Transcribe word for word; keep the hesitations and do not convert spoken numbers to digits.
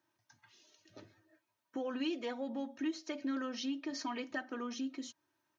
Pour lui, des robots plus technologiques sont l'étape logique suivante.